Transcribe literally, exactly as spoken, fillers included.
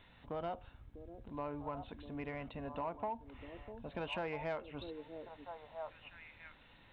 got up, low one hundred sixty meter antenna dipole. I was going to show you how it's